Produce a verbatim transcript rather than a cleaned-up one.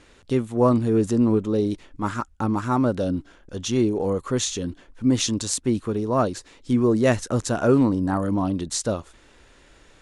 give one who is inwardly a Mohammedan, a Jew or a Christian, permission to speak what he likes. He will yet utter only narrow-minded stuff.